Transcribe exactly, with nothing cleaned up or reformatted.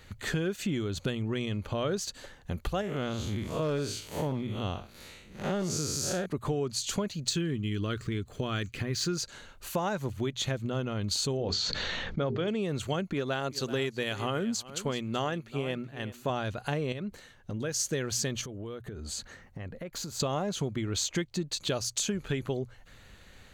Curfew is being reimposed, and playground on uh, records twenty-two new locally acquired cases, five of which have no known source. Melburnians won't be allowed to leave their homes between nine p.m. and five a.m. unless they're essential workers, and exercise will be restricted to just two people